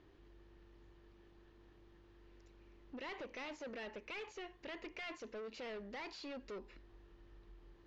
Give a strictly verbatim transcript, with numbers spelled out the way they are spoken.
Брат и Катя, брат и Катя, брат и Катя получают дачи YouTube.